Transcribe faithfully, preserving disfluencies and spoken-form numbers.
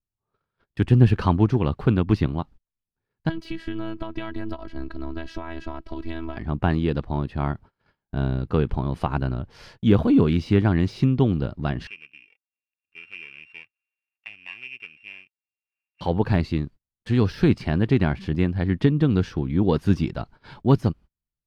就真的是扛不住了，困得不行了。但其实呢，到第二天早晨，可能再刷一刷头天晚上半夜的朋友圈，呃，各位朋友发的呢，也会有一些让人心动的晚睡的理由。比如说有人说，哎，忙了一整天，好不开心，只有睡前的这点时间才是真正的属于我自己的。我怎么